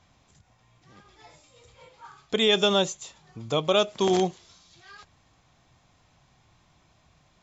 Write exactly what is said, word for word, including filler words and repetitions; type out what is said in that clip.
преданность доброту